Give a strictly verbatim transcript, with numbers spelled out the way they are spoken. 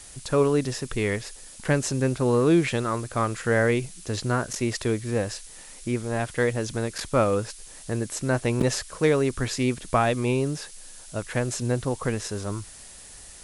It totally disappears. Transcendental illusion, on the contrary, does not cease to exist, even after it has been exposed, and its nothingness clearly perceived by means of transcendental criticism.